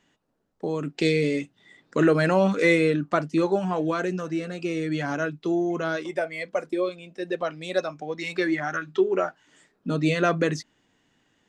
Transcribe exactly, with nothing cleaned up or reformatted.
porque por lo menos eh, el partido con Jaguares no tiene que viajar a altura, y también el partido en Inter de Palmira tampoco tiene que viajar a altura, no tiene la adversidad